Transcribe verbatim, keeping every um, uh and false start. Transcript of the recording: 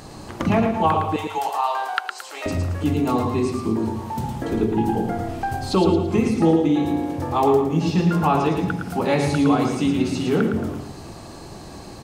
ten o'clock, they go out the streets giving out this food to the people. So this will be our mission project for S U I C this year.